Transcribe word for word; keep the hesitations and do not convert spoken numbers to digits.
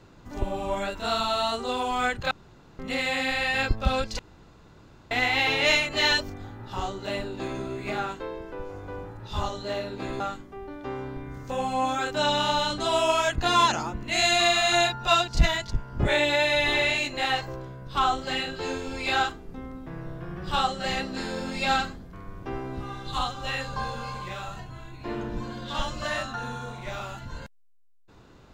For the Lord God omnipotent reigneth. Hallelujah, hallelujah. For the Lord God omnipotent reigneth. Hallelujah, hallelujah, hallelujah, hallelujah.